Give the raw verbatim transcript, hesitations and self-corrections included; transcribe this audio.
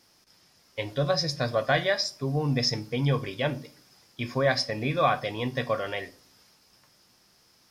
En todas estas batallas tuvo un desempeño brillante, y fue ascendido a teniente coronel.